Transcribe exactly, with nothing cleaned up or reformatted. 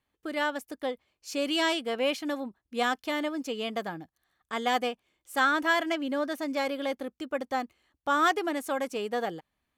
പുരാവസ്തുക്കൾ ശരിയായി ഗവേഷണവും വ്യാഖ്യാനവും ചെയ്യേണ്ടതാണ്, അല്ലാതെ സാധാരണ വിനോദസഞ്ചാരികളെ തൃപ്തിപ്പെടുത്താൻ പാതിമനസ്സോടെ ചെയ്തതല്ല.